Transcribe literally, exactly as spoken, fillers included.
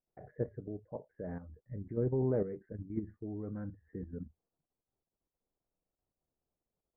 accessible pop sound, enjoyable lyrics and youthful romanticism.